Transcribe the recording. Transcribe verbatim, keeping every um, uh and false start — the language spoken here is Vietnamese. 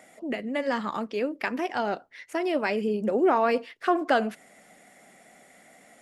Định nên là họ, kiểu, cảm thấy, ờ, sống như vậy thì đủ rồi, không cần